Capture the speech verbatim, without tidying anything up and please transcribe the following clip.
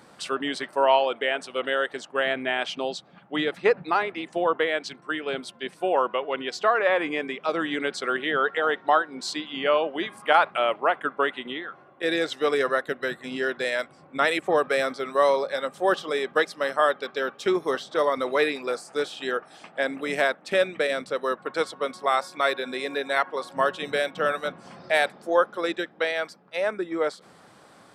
For Music for All and Bands of America's Grand Nationals. We have hit ninety-four bands in prelims before, but when you start adding in the other units that are here, Eric Martin, C E O, we've got a record-breaking year. It is really a record-breaking year, Dan. ninety-four bands enroll, and unfortunately it breaks my heart that there are two who are still on the waiting list this year. And we had ten bands that were participants last night in the Indianapolis Marching Band Tournament, at four collegiate bands and the U S